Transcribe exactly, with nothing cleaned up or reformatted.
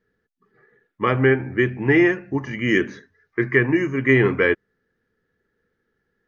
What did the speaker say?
Mar men wit nea hoe't it giet, it kin nu fergean by.